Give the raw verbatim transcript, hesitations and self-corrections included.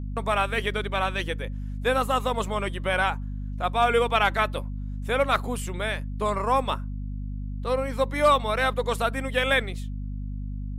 παραδέχεται ό,τι παραδέχεται. Δεν θα σταθώ όμως μόνο εκεί πέρα. Θα πάω λίγο παρακάτω. Θέλω να ακούσουμε τον Ρώμα, τον ηθοποιό μωρέ από το Κωνσταντίνου και Ελένης.